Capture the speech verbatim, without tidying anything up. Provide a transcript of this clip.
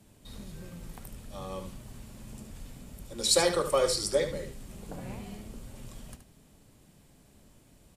Um, and the sacrifices they made.